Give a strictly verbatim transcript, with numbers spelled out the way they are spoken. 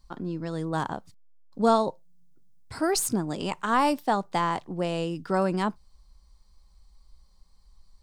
and you really love. Well, personally, I felt that way growing up